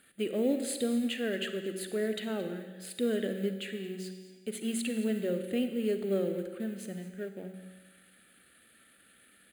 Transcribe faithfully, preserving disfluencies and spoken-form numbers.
The old stone church with its square tower stood amid trees, its eastern window faintly aglow with crimson and purple.